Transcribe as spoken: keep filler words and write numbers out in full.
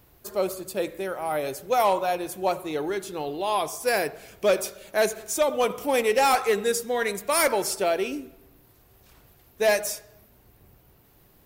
supposed to take their eye as well. That is what the original law said. But as someone pointed out in this morning's Bible study, that